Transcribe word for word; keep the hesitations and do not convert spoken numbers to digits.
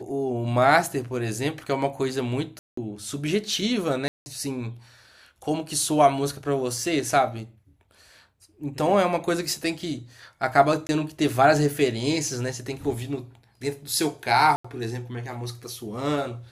o master, por exemplo, que é uma coisa muito subjetiva, né? Assim, como que soa a música pra você, sabe? Então é uma coisa que você tem que... Acaba tendo que ter várias referências, né? Você tem que ouvir no, dentro do seu carro, por exemplo, como é que a música tá soando.